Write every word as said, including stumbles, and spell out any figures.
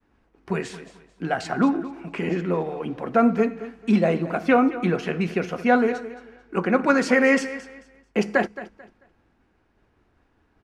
Pues la salud, que es lo importante, y la educación y los servicios sociales. Lo que no puede ser es esta...